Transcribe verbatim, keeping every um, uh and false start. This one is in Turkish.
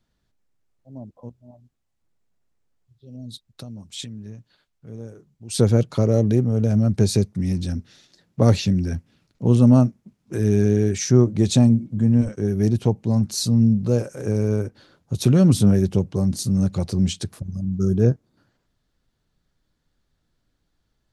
Tamam, o zaman, o zaman tamam, şimdi öyle bu sefer kararlıyım, öyle hemen pes etmeyeceğim. Bak şimdi, o zaman eee, şu geçen günü e, veli toplantısında, e, hatırlıyor musun, veli toplantısına katılmıştık falan böyle.